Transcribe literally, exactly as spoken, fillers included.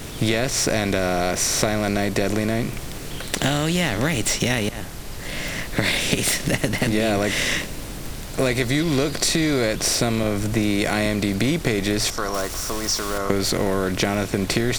Yes, and uh, Silent Night, Deadly Night. Oh yeah, right. Yeah, yeah. Right. that, that yeah, like, like if you look too at some of the I M D B pages for like Felissa Rose or Jonathan Tier's